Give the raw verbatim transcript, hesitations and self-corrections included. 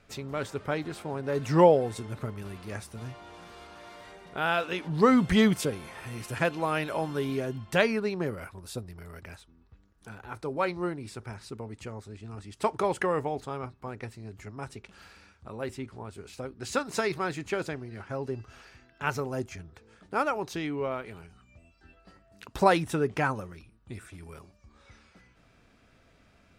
Most of the pages following their draws in the Premier League yesterday. Uh, the Rue Beauty is the headline on the uh, Daily Mirror, or the Sunday Mirror, I guess. Uh, after Wayne Rooney surpassed Sir Bobby Charlton as United's top goal scorer of all time by getting a dramatic uh, late equaliser at Stoke, the Sun says manager Jose Mourinho held him as a legend. Now, I don't want to, uh, you know, play to the gallery, if you will.